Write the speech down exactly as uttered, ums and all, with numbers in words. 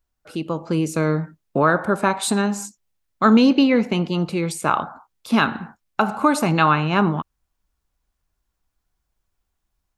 people pleaser, or a perfectionist. Or maybe you're thinking to yourself, Kim, of course I know I am one.